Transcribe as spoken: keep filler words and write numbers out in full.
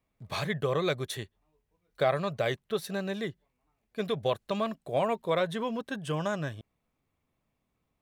ଭାରି ଡର ଲାଗୁଛି, କାରଣ ଦାୟିତ୍ୱ ସିନା ନେଲି, କିନ୍ତୁ ବର୍ତ୍ତମାନ କ'ଣ କରାଯିବ ମୋତେ ଜଣାନାହିଁ।